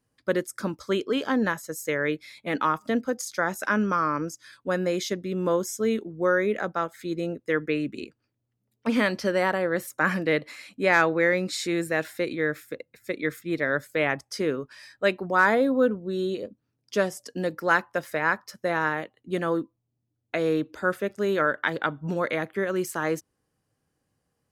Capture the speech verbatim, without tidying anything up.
but it's completely unnecessary and often puts stress on moms when they should be mostly worried about feeding their baby. And to that I responded, yeah, wearing shoes that fit your fit your feet are a fad too. Like, why would we just neglect the fact that, you know, a perfectly or a more accurately sized